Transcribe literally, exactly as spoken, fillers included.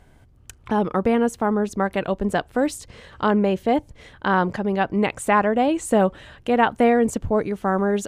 Um, Urbana's Farmers Market opens up first on May fifth, um, coming up next Saturday. So get out there and support your farmers